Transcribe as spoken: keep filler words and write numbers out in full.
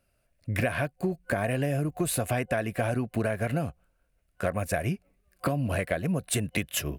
ग्राहकको कार्यालयहरूको सफाई तालिकाहरू पूरा गर्न कर्मचारी कम भएकाले म चिन्तित छु।